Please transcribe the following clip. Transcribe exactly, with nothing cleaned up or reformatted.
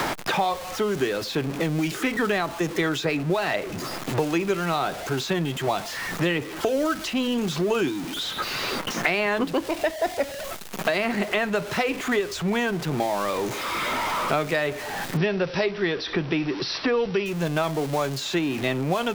talked through this, and, and we figured out that there's a way, believe it or not, percentage-wise, that if four teams lose and, and, and the Patriots win tomorrow, okay, then the Patriots could be still be the number one seed. And one of